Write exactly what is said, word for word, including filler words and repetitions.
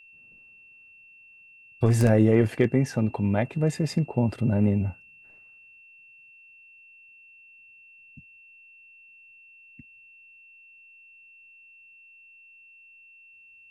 Pois é, e aí eu fiquei pensando, como é que vai ser esse encontro, né, Nina?